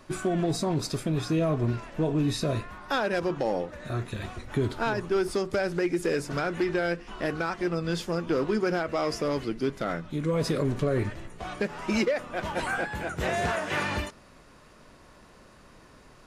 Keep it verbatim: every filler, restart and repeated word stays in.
Four more songs to finish the album. What will you say? I'd have a ball. Okay, good. I'd do it so fast, make it says, I'd be there and knocking on this front door. We would have ourselves a good time. You'd write it on the plane. Yeah.